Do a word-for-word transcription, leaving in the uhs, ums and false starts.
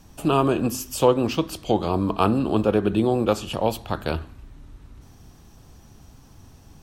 Aufnahme ins Zeugenschutzprogramm an, unter der Bedingung, dass ich auspacke.